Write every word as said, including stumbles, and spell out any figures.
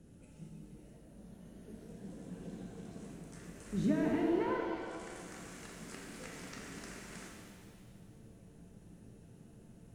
جهنم.